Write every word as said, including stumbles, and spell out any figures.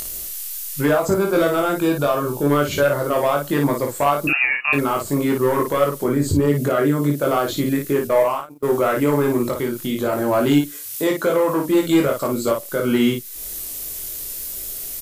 रियासत तेलंगाना के दारुल हुकूमत शहर हैदराबाद के मज़फ़्फ़ात नारसिंगी रोड पर पुलिस ने गाड़ियों की तलाशी के दौरान दो गाड़ियों में मुंतकिल की जाने वाली एक करोड़ रुपए की रकम जब्त कर ली।